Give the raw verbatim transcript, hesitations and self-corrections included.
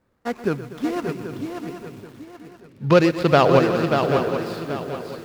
But it's about what it's about what it's about.